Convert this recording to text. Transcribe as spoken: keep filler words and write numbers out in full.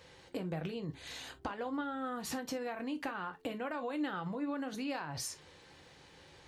en Berlín. Paloma Sánchez Garnica, enhorabuena, muy buenos días.